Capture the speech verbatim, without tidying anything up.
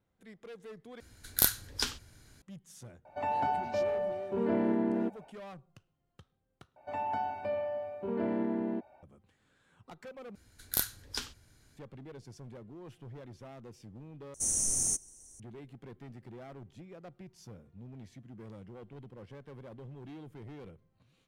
Prefeitura pizza. O povo aqui, ó. A Câmara... A primeira sessão de agosto, realizada a segunda... de lei que pretende criar o Dia da Pizza no município de Uberlândia. O autor do projeto é o vereador Murilo Ferreira.